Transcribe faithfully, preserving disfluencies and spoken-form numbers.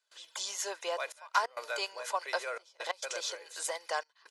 Diese werden vor allen Dingen von öffentlich-rechtlichen Sendern